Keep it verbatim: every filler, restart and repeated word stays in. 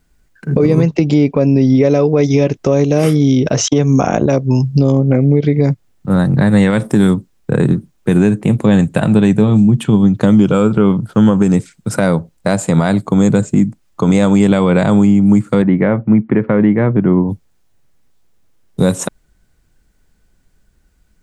Obviamente que cuando llega la uva va a llegar toda helada y así es mala, po. No, no es muy rica. No dan ganas y aparte lo- eh, perder tiempo calentándola y todo es mucho, en cambio la otra son más beneficios, o sea, te hace mal comer así comida muy elaborada, muy, muy fabricada, muy prefabricada, pero